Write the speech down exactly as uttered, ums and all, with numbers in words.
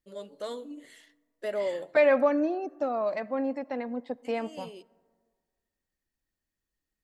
un montón, pero Pero es bonito, es bonito y tenés mucho tiempo. sí,